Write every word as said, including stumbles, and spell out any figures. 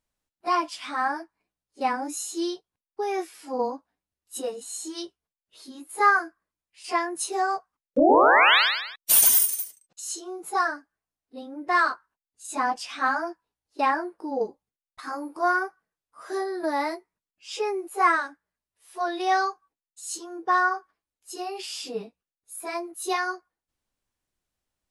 大肠、阳溪、胃腑、解析、脾脏、商丘、心脏、淋道、小肠、阳谷、膀胱、昆仑、肾脏、腹溜、心包、肩矢、三焦。